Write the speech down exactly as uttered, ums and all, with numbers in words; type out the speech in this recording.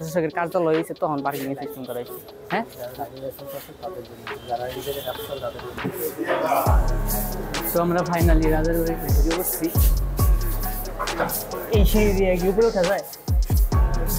প্রশাসকের কার্যালয় হয়েছে তখন পার্কিং এর সিস্টেম করা হয়েছে। হ্যাঁ তো আমরা ফাইনালি রাজারবাড়ি ভিডিও করছি। এই সিঁড়ি দিয়ে কি উপরে ওঠা যায়?